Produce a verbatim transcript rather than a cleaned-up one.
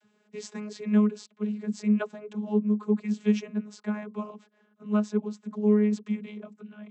These things he noticed, but he could see nothing to hold Mukoki's vision in the sky above, unless it was the glorious beauty of the night.